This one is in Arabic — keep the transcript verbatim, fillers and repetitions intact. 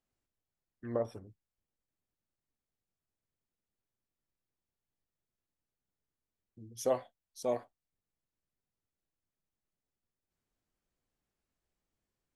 مثلا. صح صح.